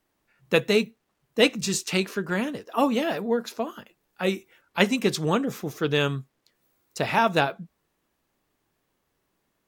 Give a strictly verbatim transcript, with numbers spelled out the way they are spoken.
that they they could just take for granted. Oh yeah, it works fine. I I think it's wonderful for them to have that